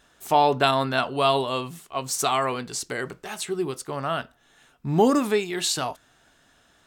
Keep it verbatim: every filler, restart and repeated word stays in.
fall down that well of, of sorrow and despair. But that's really what's going on. Motivate yourself.